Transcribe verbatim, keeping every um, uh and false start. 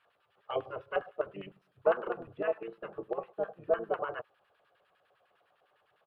Els estats petits van rebutjar aquesta proposta i van demanar